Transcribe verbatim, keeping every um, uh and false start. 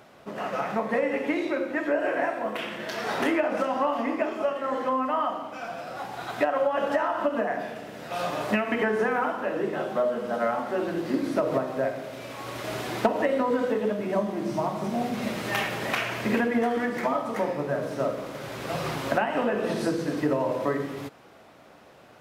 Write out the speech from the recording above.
Okay, to keep him, get rid of that one. He got something wrong. He got something else going on. Got to watch out for that. You know, because they're out there. They got brothers that are out there that do stuff like that. Don't they know that they're going to be held responsible? You're going to be held responsible for that stuff. And I know that your sisters get all afraid.